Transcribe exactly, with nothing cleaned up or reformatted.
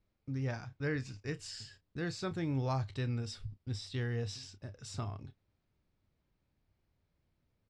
Yeah, there's it's there's something locked in this mysterious uh, song.